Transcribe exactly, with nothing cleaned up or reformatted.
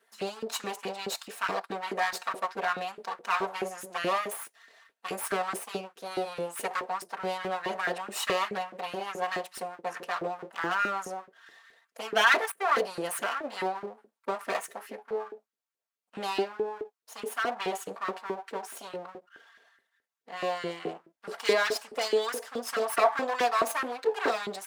vinte, mas tem gente que fala que na verdade que é um faturamento total vezes dez, pensando assim que você está construindo na verdade um share da empresa, né, tipo uma coisa que é a longo prazo. Tem várias teorias, sabe? Eu confesso que eu fico meio sem saber assim, qual que eu, que eu sigo. É, porque eu acho que tem uns que funcionam só quando o negócio é muito grande,